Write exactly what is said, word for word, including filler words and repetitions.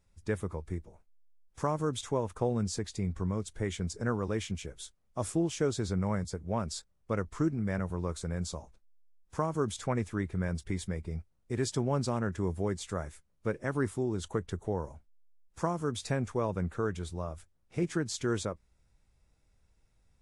difficult people. Proverbs twelve sixteen promotes patience in our relationships. A fool shows his annoyance at once, but a prudent man overlooks an insult. Proverbs twenty-three commends peacemaking. It is to one's honor to avoid strife, but every fool is quick to quarrel. Proverbs ten twelve encourages love. Hatred stirs up